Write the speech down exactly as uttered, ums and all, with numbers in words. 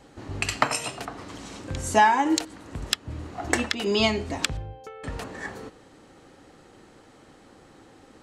sal y pimienta.